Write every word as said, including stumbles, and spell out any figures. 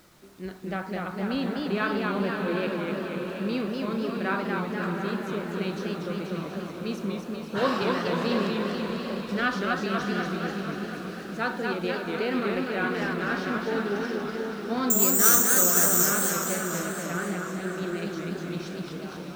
Dakle, ako mi prijavimo ove projekte, mi u Fondu pravedne tranzicije nećemo dobiti novac. Mi smo ovdje na razini naše bizniša. Zato jer je termoelektrana na našem području, Fond je nastao od naše termoelektrane,